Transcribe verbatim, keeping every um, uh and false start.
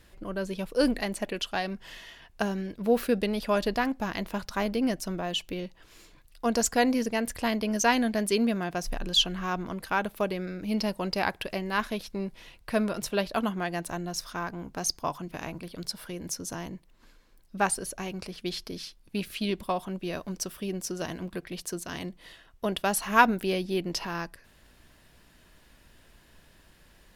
oder sich auf irgendeinen Zettel schreiben, ähm, wofür bin ich heute dankbar? Einfach drei Dinge zum Beispiel. Und das können diese ganz kleinen Dinge sein und dann sehen wir mal, was wir alles schon haben. Und gerade vor dem Hintergrund der aktuellen Nachrichten können wir uns vielleicht auch nochmal ganz anders fragen, was brauchen wir eigentlich, um zufrieden zu sein? Was ist eigentlich wichtig? Wie viel brauchen wir, um zufrieden zu sein, um glücklich zu sein? Und was haben wir jeden Tag?